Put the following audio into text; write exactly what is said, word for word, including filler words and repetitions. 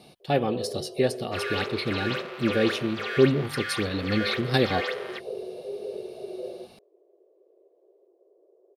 Taiwan ist das erste asiatische Land, in welchem homosexuelle Menschen heiraten.